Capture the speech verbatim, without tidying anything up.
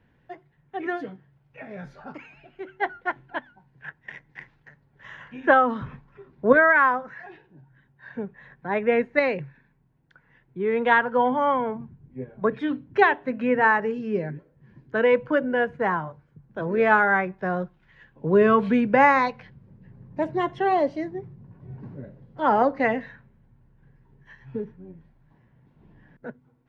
Get your ass out. So, we're out. Like they say, you ain't got to go home, yeah. But you got to get out of here. So they putting us out. So we all right, though. We'll be back. That's not trash, is it? Oh, okay.